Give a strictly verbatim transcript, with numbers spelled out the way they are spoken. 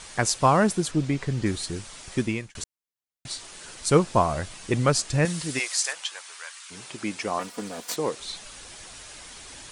as far as this would be conducive to the interest of owners. So far, it must tend to the extension of the revenue to be drawn from that source.